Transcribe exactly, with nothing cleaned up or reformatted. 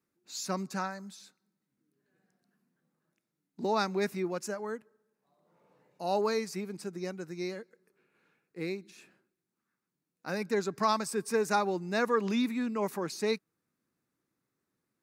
Sometimes. Lo, I'm with you. What's that word? Always, even to the end of the age. I think there's a promise that says, I will never leave you nor forsake you.